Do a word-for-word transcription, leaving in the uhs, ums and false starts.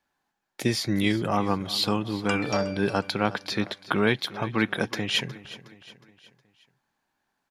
This new album sold well and attracted great public attention.